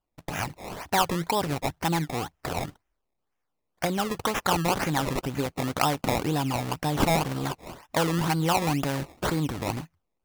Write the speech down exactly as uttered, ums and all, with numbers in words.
Päätin korjata tämän puutteen. En ollut koskaan varsinaisesti viettänyt aikaa ylämaalla tai saarilla, olinhan Jallander syntyvänä.